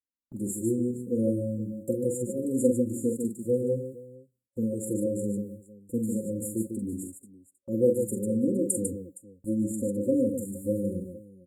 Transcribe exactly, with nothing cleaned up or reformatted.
Deswegen, äh, dann ist mit anderen Sachen beschäftigt wäre, beispielsweise könnte man ganz gut gelöst. Aber die drei Monate, wo ich dann relativ wäre,